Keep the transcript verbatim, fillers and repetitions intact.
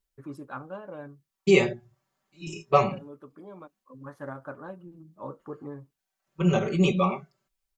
defisit anggaran. Iya, Ih, Bang. Yang nutupinya masyarakat lagi outputnya. Bener ini Bang.